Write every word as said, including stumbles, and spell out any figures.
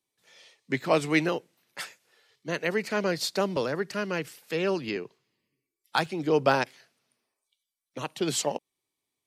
Because we know, man, every time I stumble, every time I fail you, I can go back, not to the psalm,